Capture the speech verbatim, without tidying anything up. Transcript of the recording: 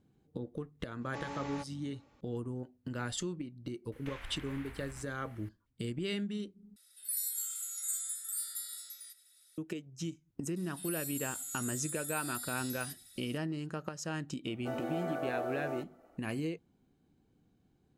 okutta mbaatakabuzi ye olwo ng'asuubidde okugwa ku kirombe kya zaabu. Ebyembi Lukejji, nze nakulabira amaziga g'amakanga era ne nkakasa nti ebintu bingi bya bulabe naye